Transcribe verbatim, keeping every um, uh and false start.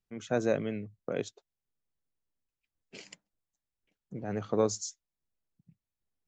مش هزهق منه فقشطة. يعني خلاص.